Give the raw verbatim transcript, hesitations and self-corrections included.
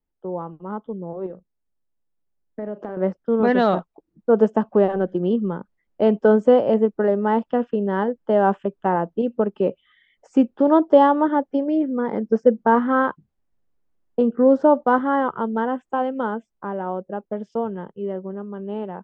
tú amas a tu novio, pero tal vez tú no te estás, Bueno, no te estás cuidando a ti misma. Entonces, es, el problema es que al final te va a afectar a ti, porque si tú no te amas a ti misma, entonces vas a, incluso vas a amar hasta de más a la otra persona y de alguna manera